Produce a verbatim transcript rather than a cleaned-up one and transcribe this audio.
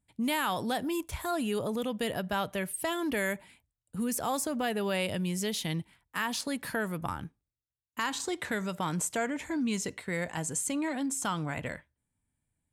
Now, let me tell you a little bit about their founder, who is also, by the way, a musician, Ashley Curvabon. Ashley Curvabon started her music career as a singer and songwriter.